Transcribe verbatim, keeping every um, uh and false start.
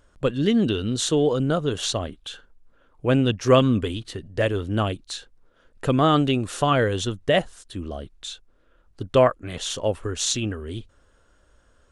But Linden saw another sight, when the drum beat at dead of night, commanding fires of death to light the darkness of her scenery.